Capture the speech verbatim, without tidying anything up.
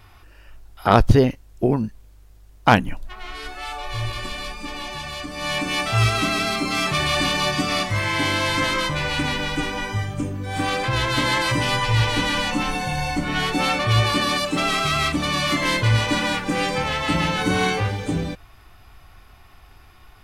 hace un año.